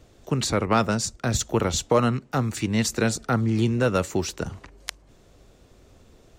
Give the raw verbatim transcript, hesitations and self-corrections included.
conservades es corresponen amb finestres amb llinda de fusta.